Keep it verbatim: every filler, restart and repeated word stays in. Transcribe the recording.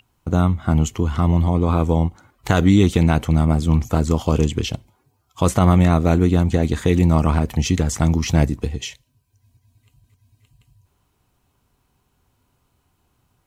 آدم هنوز تو همون حال و هوام، طبیعیه که نتونم از اون فضا خارج بشم. خواستم همین اول بگم که اگه خیلی ناراحت میشید اصلا گوش ندید بهش.